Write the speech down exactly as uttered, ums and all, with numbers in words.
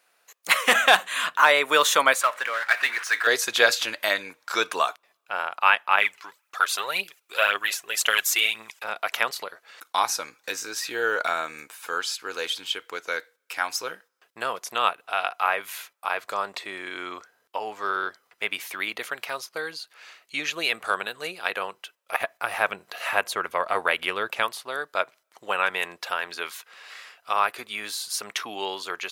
I will show myself the door. I think it's a great suggestion, and good luck. Uh, I, I personally uh, recently started seeing uh, a counselor. Awesome. Is this your um, first relationship with a counselor? No, it's not. Uh, I've I've gone to over maybe three different counselors, usually impermanently. I don't. I, ha- I haven't had sort of a, a regular counselor, but when I'm in times of uh, I could use some tools or just